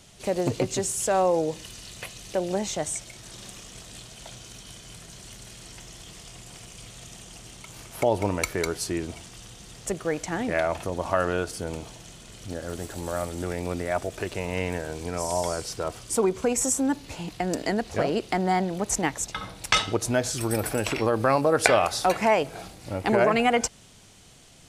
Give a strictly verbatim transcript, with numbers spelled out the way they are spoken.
Because it's just so delicious. Fall is one of my favorite seasons. It's a great time. Yeah, with all the harvest and you know, everything coming around in New England, the apple picking and you know all that stuff. So we place this in the in, in the plate, yep. and then what's next? What's next is we're going to finish it with our brown butter sauce. Okay. okay. And we're running out of time.